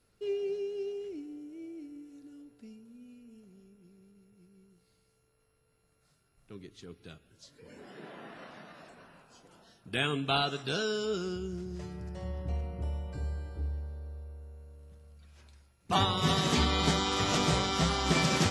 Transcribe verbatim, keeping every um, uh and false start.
Don't get choked up. It's cool. Down by the dove. Bye.